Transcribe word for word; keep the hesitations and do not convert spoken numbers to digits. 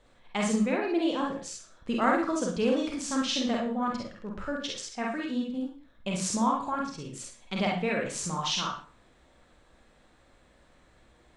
As in very many others, the articles of daily consumption that were wanted were purchased every evening in small quantities and at very small shops.